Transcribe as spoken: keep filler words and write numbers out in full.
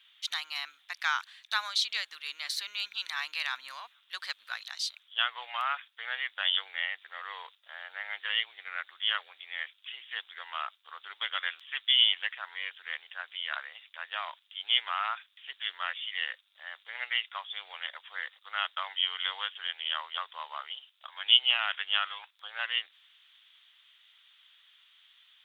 နိုင်ငံဘက်ကတာဝန်ရှိတဲ့သူတွေနဲ့ဆွေးနွေးညှိနှိုင်းခဲ့တာမျိုးလုပ်ခဲ့ပြီးပါလားရှင်။ရန်ကုန်မှာဘင်္ဂလားဒေ့ရှ်တန်ရုံနဲ့ကျွန်တော်တို့နိုင်ငံခြားရေးဝန်ကြီးနဲ့ဒုတိယဝန်ကြီးနဲ့ချိတ်ဆက်ပြီးတော့မှတို့တို့ဘက်ကလည်းစစ်ပြီးရင်လက်ခံမယ်ဆိုတဲ့အနေအထားသိရတယ်။ဒါကြောင့်ဒီနေ့မှာစစ်တွေမှာရှိတဲ့ဘင်္ဂလားဒေ့ရှ်ကောင်ဆယ်ဝန်နဲ့အဖွဲ့ကတောင်ပြိုလက်ဝဲဆိုတဲ့နေရာကိုရောက်သွားပါပြီ။မနေ့ညတညလုံးဘင်္ဂလားဒေ့ရှ်